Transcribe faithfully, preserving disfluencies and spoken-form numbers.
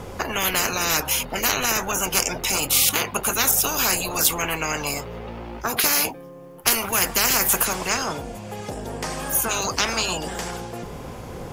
I know in that live, and that live wasn't getting paid shit because I saw how you was running on there. Okay? And what? That had to come down. So, I mean...